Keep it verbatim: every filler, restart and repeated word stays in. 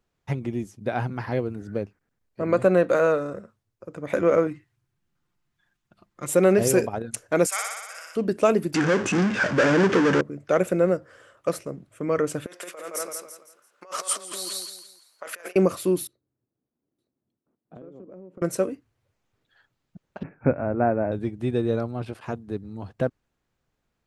انجليزي ده اهم حاجه بالنسبه لي. عامة فاهمني؟ هيبقى هتبقى حلوة قوي. اصل انا ايوه نفسي، بعدين. انا ساعات طول بيطلع لي فيديوهات ليه بقى هموت اجربه. انت عارف ان انا اصلا في مرة سافرت فرنسا مخصوص. عارف يعني ايه مخصوص؟ ايوه. بشرب قهوة فرنساوي. لا لا، دي جديده دي، انا اول مره اشوف حد مهتم